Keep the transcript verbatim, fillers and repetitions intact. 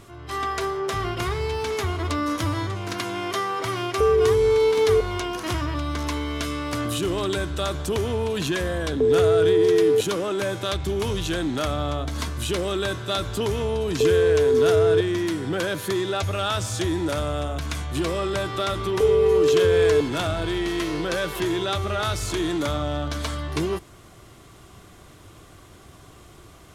Violeta tu Γενάρη, βιολέτα του Γενά, βιολέτα του Γενάρη, με φύλλα πράσινα. Βιολέτα του Γενάρη, με φύλλα πράσινα.